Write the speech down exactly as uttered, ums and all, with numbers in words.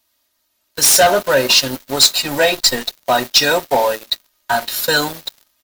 The celebration was curated by Joe Boyd and filmed